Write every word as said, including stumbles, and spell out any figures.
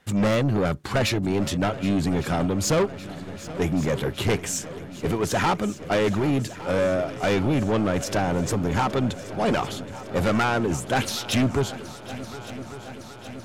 men who have pressured me into not using a condom so they can get their kicks. If it was to happen, I agreed, uh, I agreed one night stand and something happened, why not? If a man is that stupid